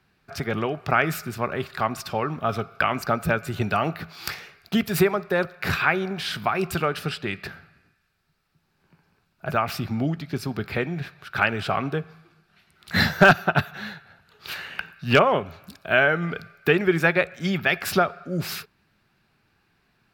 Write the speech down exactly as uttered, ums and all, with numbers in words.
Lobpreis, das war echt ganz toll, also ganz, ganz herzlichen Dank. Gibt es jemanden, der kein Schweizerdeutsch versteht? Er darf sich mutig dazu bekennen, ist keine Schande. Ja, ähm, dann würde ich sagen, ich wechsle auf